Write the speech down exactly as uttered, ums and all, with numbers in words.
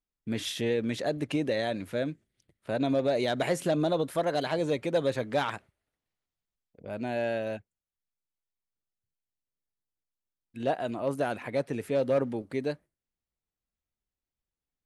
مش مش قد كده يعني، فاهم؟ فانا ما بقى يعني بحس لما انا بتفرج على حاجه زي كده بشجعها. انا لا، انا قصدي على الحاجات اللي فيها ضرب وكده.